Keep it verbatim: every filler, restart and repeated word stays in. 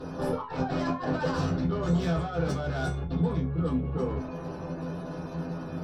Doña Bárbara, muy pronto.